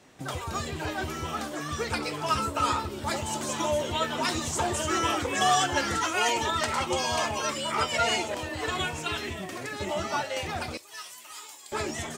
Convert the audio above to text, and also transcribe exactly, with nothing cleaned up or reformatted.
Fucking faster! Why are you so slow? Why are you so slow? Come on! Come on! Come on! Come on, son! Come on, darling!